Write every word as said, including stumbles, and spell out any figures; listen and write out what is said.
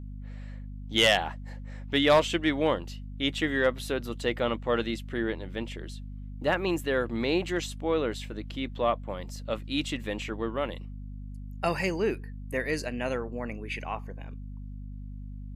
Yeah, but y'all should be warned. Each of your episodes will take on a part of these pre-written adventures. That means there are major spoilers for the key plot points of each adventure we're running. Oh, hey Luke, there is another warning we should offer them.